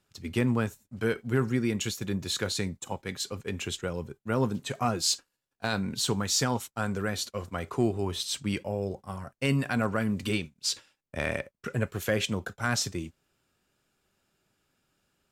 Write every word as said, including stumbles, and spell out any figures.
to begin with, but we're really interested in discussing topics of interest relevant relevant to us. Um, so myself and the rest of my co-hosts, we all are in and around games uh, in a professional capacity.